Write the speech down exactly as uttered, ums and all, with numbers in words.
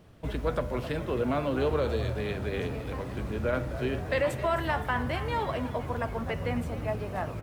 Un cincuenta por ciento de mano de obra de, de, de, de actividad, sí. ¿Pero es por la pandemia o, en, o por la competencia que ha llegado?